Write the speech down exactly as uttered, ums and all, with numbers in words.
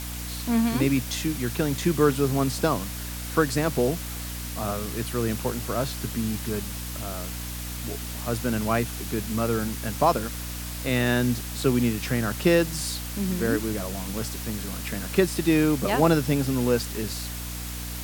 Mm-hmm. Maybe two. You're killing two birds with one stone. For example, uh, it's really important for us to be good uh, husband and wife, a good mother and, and father, and so we need to train our kids. Mm-hmm. Very, we've got a long list of things we want to train our kids to do, but yep. one of the things on the list is